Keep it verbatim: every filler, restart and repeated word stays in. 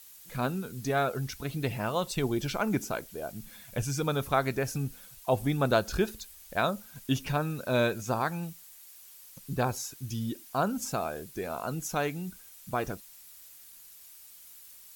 kann der entsprechende Herr theoretisch angezeigt werden. Es ist immer eine Frage dessen, auf wen man da trifft. Ja? Ich kann äh, sagen, dass die Anzahl der Anzeigen weiter